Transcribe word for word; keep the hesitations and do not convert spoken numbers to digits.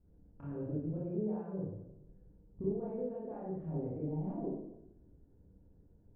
อ่านหนังสือพิมพ์วันนี้หรือยังรู้ไหมเรื่องนักการไข่อะเสร็จแล้ว